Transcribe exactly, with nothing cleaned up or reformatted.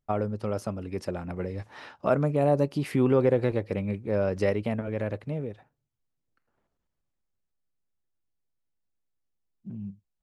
पहाड़ों में थोड़ा संभल के चलाना पड़ेगा। और मैं कह रहा था कि फ्यूल वगैरह का क्या करेंगे, जेरी कैन वगैरह रखने हैं फिर? हम्म,